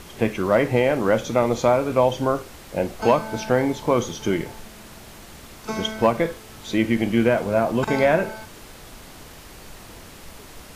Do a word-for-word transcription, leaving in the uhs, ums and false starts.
Take your right hand, rest it on the side of the dulcimer, and pluck the string that's closest to you. Just pluck it. See if you can do that without looking at it.